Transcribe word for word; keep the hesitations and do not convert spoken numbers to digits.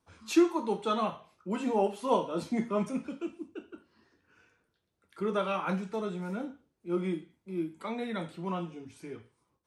치울 것도 없잖아. 오징어 없어. 나중에 가면. 그러다가 안주 떨어지면은 여기 이 깡냉이랑 기본 안주 좀 주세요.